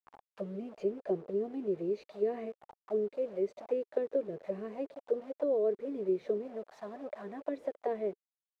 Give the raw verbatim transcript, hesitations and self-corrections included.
तुमने जिन कंपनियों में निवेश किया है, उनकी लिस्ट देखकर तो लग रहा है कि तुम्हें तो और भी निवेशों में नुकसान उठाना पड़ सकता है।